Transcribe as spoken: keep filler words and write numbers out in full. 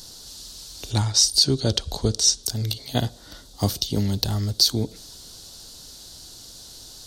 Lars zögerte kurz, dann ging er auf die junge Dame zu.